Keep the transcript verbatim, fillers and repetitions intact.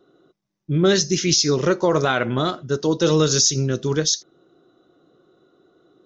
M'és difícil recordar-me de totes les assignatures.